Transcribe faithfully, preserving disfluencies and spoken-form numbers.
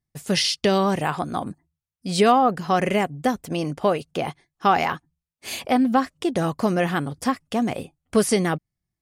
Förstöra honom. Jag har räddat min pojke, har jag. En vacker dag kommer han att tacka mig. På sina